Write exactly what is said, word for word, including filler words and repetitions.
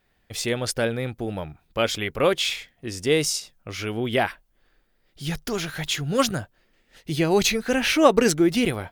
Всем остальным пумам: пошли прочь, здесь живу я. Я тоже хочу, можно? Я очень хорошо обрызгаю дерево.